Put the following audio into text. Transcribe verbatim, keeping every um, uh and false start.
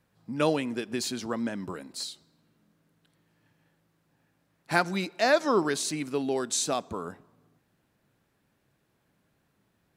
knowing that this is remembrance. Have we ever received the Lord's Supper